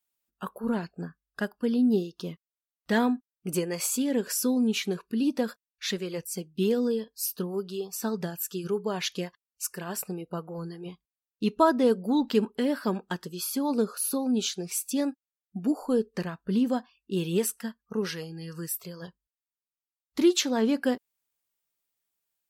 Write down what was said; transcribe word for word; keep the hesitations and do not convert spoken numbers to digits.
Аккуратно, как по линейке, там, где на серых солнечных плитах шевелятся белые, строгие солдатские рубашки с красными погонами. И, падая гулким эхом от веселых солнечных стен, бухают торопливо и резко ружейные выстрелы. Три человека